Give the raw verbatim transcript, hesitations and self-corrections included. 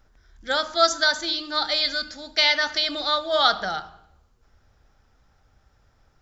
The first thing is to get him a word.